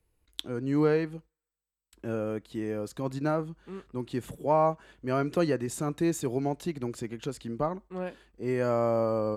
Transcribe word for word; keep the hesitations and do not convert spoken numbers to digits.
euh, New Wave. Euh, qui est euh, scandinave, mm. donc qui est froid, mais en même temps il y a des synthés, c'est romantique, donc c'est quelque chose qui me parle. Ouais. Et, euh,